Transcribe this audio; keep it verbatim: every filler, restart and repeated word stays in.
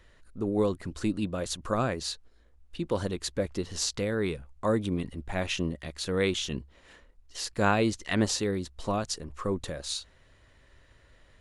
the world completely by surprise. People had expected hysteria, argument, and passionate exhortation, disguised emissaries, plots, and protests.